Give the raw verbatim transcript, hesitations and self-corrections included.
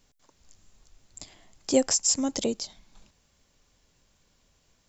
текст смотреть